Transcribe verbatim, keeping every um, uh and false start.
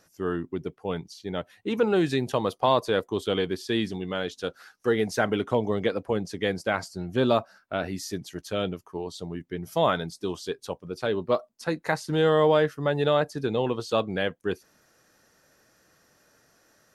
through with the points. You know, even losing Thomas Partey, of course, earlier this season, we managed to bring in Sambi Lokonga and get the points against Aston Villa. Uh, he's since returned, of course, and we've been fine and still sit top of the table. But take Casemiro away from Man United and all of a sudden everything